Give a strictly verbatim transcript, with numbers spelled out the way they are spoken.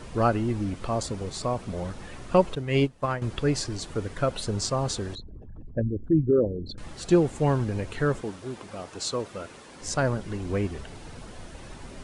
Roddy, the possible sophomore, helped a maid find places for the cups and saucers, and the three girls, still formed in a careful group about the sofa, silently waited.